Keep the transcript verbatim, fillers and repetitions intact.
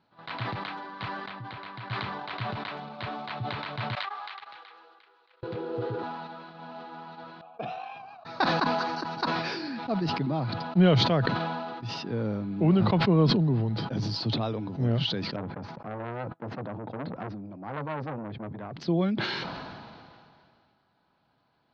Habe ich gemacht. Ja, stark. Ich, ähm, Ohne Kopfhörer ist ungewohnt. Es ist total ungewohnt, ja. Stelle ich gerade fest. Aber das hat auch einen Grund. Also normalerweise, um euch mal wieder abzuholen,